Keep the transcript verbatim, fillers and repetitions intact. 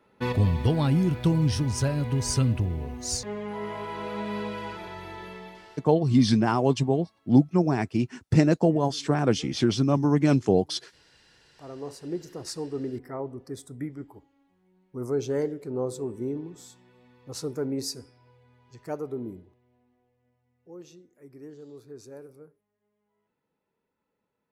com Dom Ayrton José dos Santos. He's knowledgeable. Luke Nowacki, Pinnacle Wealth Strategies. Here's the number again, folks. Para a nossa meditação dominical do texto bíblico, o evangelho que nós ouvimos na Santa Missa de cada domingo. Hoje a igreja nos reserva